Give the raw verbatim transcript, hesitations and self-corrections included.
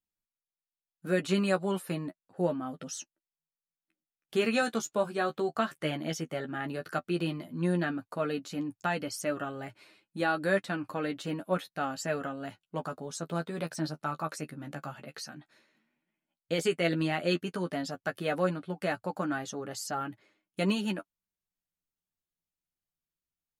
Virginia Woolfin huomautus. Kirjoitus pohjautuu kahteen esitelmään, jotka pidin Newnham Collegein taideseuralle ja Girton Collegein Ottaa-seuralle lokakuussa tuhatyhdeksänsataakaksikymmentäkahdeksan. Esitelmiä ei pituutensa takia voinut lukea kokonaisuudessaan, ja niihin